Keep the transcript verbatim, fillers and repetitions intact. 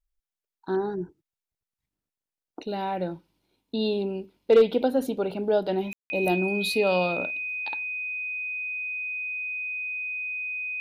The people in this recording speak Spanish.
Ah, claro. Y, pero ¿y qué pasa si, por ejemplo, tenés el anuncio